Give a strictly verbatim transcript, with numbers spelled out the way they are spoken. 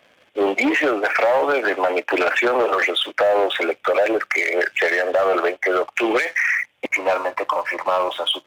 indicios de fraude, de manipulación de los resultados electorales que se habían dado el veinte de octubre y finalmente confirmados a su